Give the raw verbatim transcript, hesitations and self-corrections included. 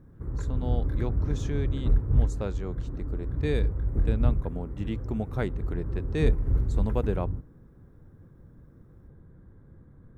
その翌週にもうスタジオ来てくれて、でなんかもうリリックも書いてくれてて、その場でラッ